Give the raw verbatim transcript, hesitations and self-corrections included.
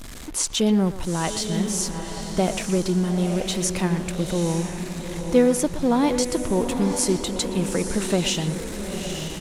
It's general politeness, that ready money which is current with all. There is a polite deportment suited to every profession.